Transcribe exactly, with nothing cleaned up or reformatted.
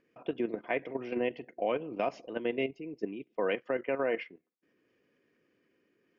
adapted using hydrogenated oil, thus eliminating the need for refrigeration.